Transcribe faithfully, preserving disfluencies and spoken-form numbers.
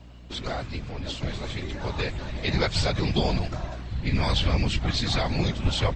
Os carros têm condições da gente poder, ele vai precisar de um dono e nós vamos precisar muito do seu